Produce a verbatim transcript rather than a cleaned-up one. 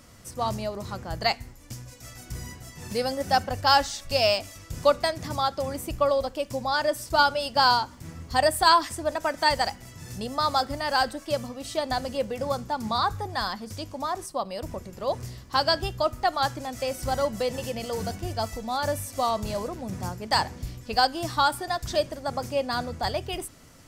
ಸ್ವಾಮಿ ಅವರು ಹಾಗಾದ್ರೆ ದಿವಂಗತ ಪ್ರಕಾಶ್ಗೆ ಕೊಟ್ಟಂತ ಮಾತು ಉಳಿಸಿಕೊಳ್ಳೋದಕ್ಕೆ ಕುಮಾರಸ್ವಾಮಿ ಈಗ ಹರಸಾಹಸವನ್ನ ಪಡ್ತಾ ಇದ್ದಾರೆ. ನಿಮ್ಮ ಮಗನ ರಾಜಕೀಯ ಭವಿಷ್ಯ ನಮಗೆ ಬಿಡುವಂತ ಮಾತನ್ನ ಎಚ್ ಡಿ ಕುಮಾರಸ್ವಾಮಿ ಅವರು ಕೊಟ್ಟಿದ್ರು. ಹಾಗಾಗಿ ಕೊಟ್ಟ ಮಾತಿನಂತೆ ಸ್ವರೂಪ್ ಬೆನ್ನಿಗೆ ನಿಲ್ಲುವುದಕ್ಕೆ ಈಗ ಕುಮಾರಸ್ವಾಮಿ ಅವರು ಮುಂದಾಗಿದ್ದಾರೆ. ಹೀಗಾಗಿ ಹಾಸನ ಕ್ಷೇತ್ರದ ಬಗ್ಗೆ ನಾನು ತಲೆ ಕೆಡಿಸ್